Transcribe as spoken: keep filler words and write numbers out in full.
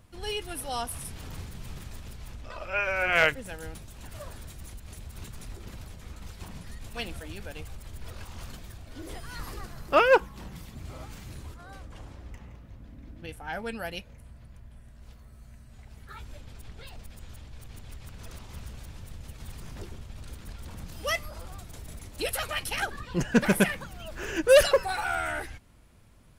The lead was lost. Uh, Where's everyone? Waiting for you, buddy. Ah! Wait, fire when ready. What? You took my kill! Super!